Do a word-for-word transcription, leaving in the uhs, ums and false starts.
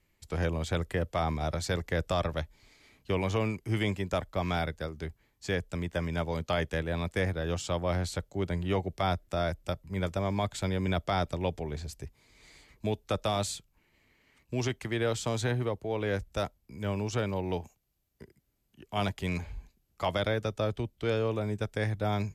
Heillä on selkeä päämäärä, selkeä tarve, jolloin se on hyvinkin tarkkaan määritelty se, että mitä minä voin taiteilijana tehdä. Jossain vaiheessa kuitenkin joku päättää, että minä tämän maksan ja minä päätän lopullisesti. Mutta taas musiikkivideossa on se hyvä puoli, että ne on usein ollut ainakin kavereita tai tuttuja, joilla niitä tehdään.